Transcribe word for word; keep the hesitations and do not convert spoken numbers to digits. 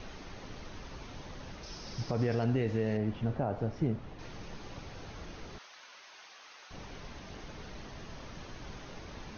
Un pub irlandese vicino a casa, sì.